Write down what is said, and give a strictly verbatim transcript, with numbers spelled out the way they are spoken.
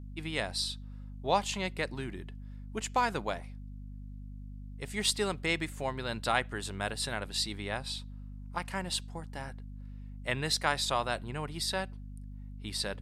T V S, watching it get looted, which, by the way, if you're stealing baby formula and diapers and medicine out of a C V S, I kind of support that. And this guy saw that, and you know what he said? He said,